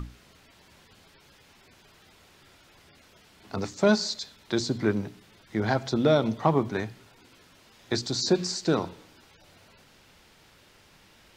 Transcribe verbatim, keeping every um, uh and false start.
And the first discipline you have to learn probably is to sit still.